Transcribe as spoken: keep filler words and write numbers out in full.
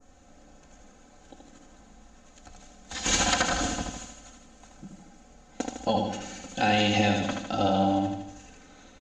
Oh, I have uh